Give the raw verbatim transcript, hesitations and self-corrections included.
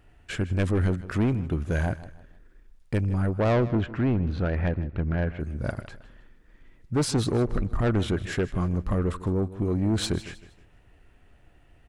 Should never have dreamed of that. In my wildest dreams I hadn't imagined that. This is open partisanship on the part of colloquial usage.